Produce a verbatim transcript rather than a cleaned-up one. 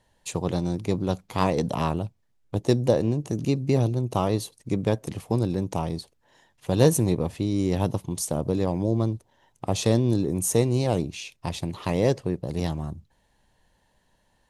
شغلانة تجيب لك عائد أعلى، فتبدأ إن أنت تجيب بيها اللي أنت عايزه، تجيب بيها التليفون اللي أنت عايزه. فلازم يبقى في هدف مستقبلي عموما عشان الإنسان يعيش، عشان حياته يبقى ليها معنى.